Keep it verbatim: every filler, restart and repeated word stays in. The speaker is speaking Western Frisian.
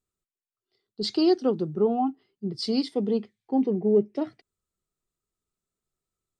De skea troch de brân yn de tsiisfabyk komt op goed tachtich.